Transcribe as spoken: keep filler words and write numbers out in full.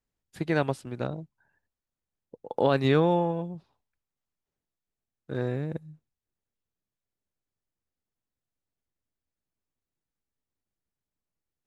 세 개 남았습니다. 어, 아니요. 네.